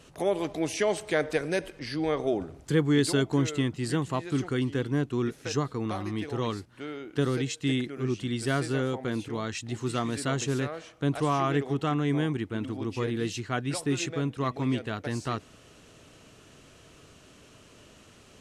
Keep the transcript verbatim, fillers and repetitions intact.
Trebuie să conștientizăm faptul că internetul joacă un anumit rol. Teroriștii îl utilizează pentru a-și difuza mesajele, pentru a recruta noi membri pentru grupările jihadiste și pentru a comite atentate.